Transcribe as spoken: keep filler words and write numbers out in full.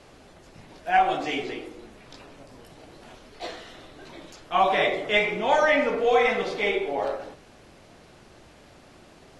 That one's easy. Okay, ignoring the boy and the skateboard.